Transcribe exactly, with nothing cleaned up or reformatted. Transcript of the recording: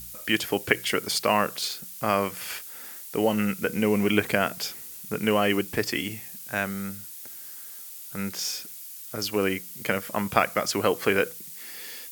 beautiful picture at the start of the one that no one would look at, that no eye would pity. Um, and as Willie kind of unpacked that so helpfully, that